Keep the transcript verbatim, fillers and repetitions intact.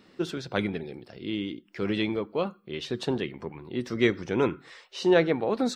속에서 발견되는 겁니다. 이 교리적인 것과 이 실천적인 부분, 이 두 개의 구조는 신약의 모든